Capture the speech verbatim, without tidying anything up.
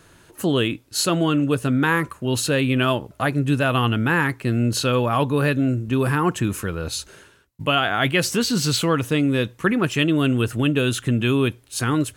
Hopefully, someone with a Mac will say, you know, I can do that on a Mac, and so I'll go ahead and do a how-to for this. But I guess this is the sort of thing that pretty much anyone with Windows can do. It sounds